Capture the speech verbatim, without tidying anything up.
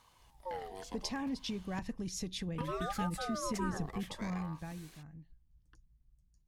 The town is geographically situated between the two cities of Butuan and Bayugan.